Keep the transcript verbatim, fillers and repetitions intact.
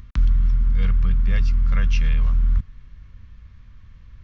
эр пэ пять карачаево